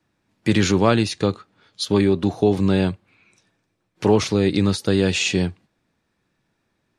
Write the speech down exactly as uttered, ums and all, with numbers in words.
переживались как свое духовное прошлое и настоящее.